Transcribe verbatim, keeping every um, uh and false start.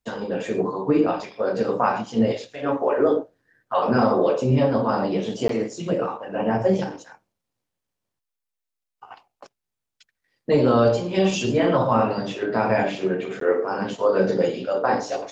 相应的税务合规啊，这个这个话题现在也是非常火热。好，那我今天的话呢，也是借这个机会啊，跟大家分享一下。那个今天时间的话呢，其实大概是就是刚才说的这个一个半小